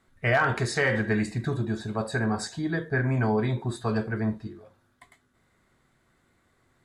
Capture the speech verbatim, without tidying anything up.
È anche sede dell'Istituto di osservazione maschile per minori in custodia preventiva.